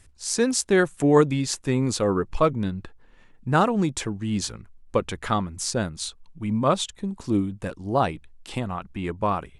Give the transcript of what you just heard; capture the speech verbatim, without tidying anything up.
Since therefore these things are repugnant, not only to reason, but to common sense, we must conclude that light cannot be a body.